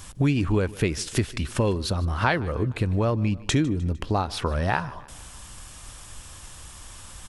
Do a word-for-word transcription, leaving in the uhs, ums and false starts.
We who have faced fifty foes on the high road can well meet two in the Place Royale.